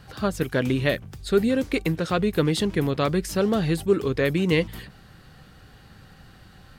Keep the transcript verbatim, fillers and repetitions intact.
हासिल कर ली है। सऊदी अरब के इंतखाबी कमीशन के मुताबिक सलमा हिज़्बुल उतैबी ने